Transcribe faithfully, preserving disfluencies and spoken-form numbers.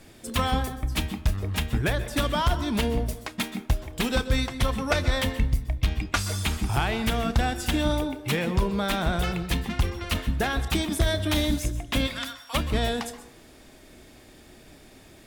Let your body move to the beat of reggae. I know that you're a woman that keeps her dreams in her pocket.